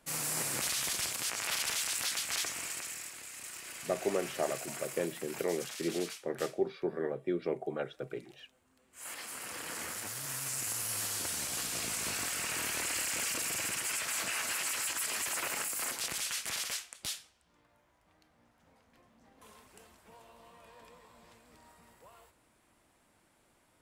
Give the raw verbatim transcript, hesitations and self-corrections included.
Va començar la competència entre les tribus pels recursos relatius al comerç de pells.